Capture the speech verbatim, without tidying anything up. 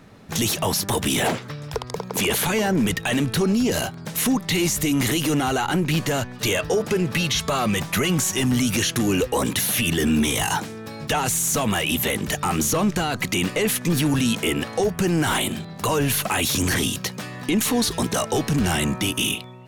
ausprobieren. Wir feiern mit einem Turnier. Food-Tasting regionaler Anbieter, der Open Beach Bar mit Drinks im Liegestuhl und vielem mehr. Das Sommerevent am Sonntag, den elften Juli in Open Nine, Golf Eichenried. Infos unter open nine punkt de.